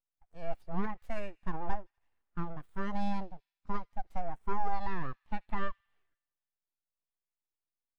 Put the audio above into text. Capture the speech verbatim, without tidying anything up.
if you want to promote on the front end, connect it to a phone or a pickup,